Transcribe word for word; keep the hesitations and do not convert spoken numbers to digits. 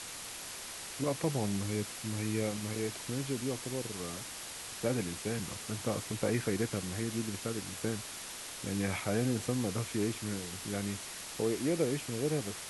لا طبعا، ما هي ما هي ما هي التكنولوجيا دي يعتبر آه، بتساعد الانسان. اصلا انت اصلا انت ايه فايدتها؟ ما هي دي اللي بتساعد الانسان. يعني حاليا الانسان ما يقدرش يعيش من، يعني هو يقدر يعيش من غيرها، بس